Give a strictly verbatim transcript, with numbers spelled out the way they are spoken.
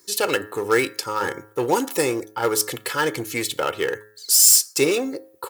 Just having a great time. The one thing I was con- kind of confused about here, Sting